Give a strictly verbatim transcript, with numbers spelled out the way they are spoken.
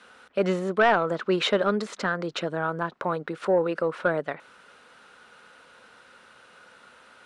It is as well that we should understand each other on that point before we go further.